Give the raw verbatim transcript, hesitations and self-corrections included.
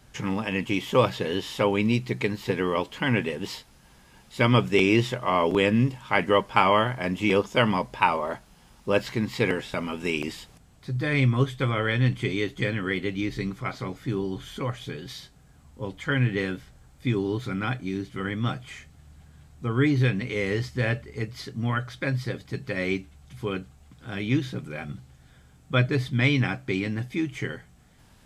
energy sources, so we need to consider alternatives. Some of these are wind, hydropower, and geothermal power. Let's consider some of these. Today, most of our energy is generated using fossil fuel sources. Alternative fuels are not used very much. The reason is that it's more expensive today for uh, use of them, but this may not be in the future.